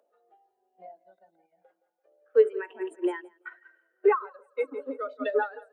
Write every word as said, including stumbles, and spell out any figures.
Hol sie mal kennenzulernen. Ja, das geht nicht so schneller als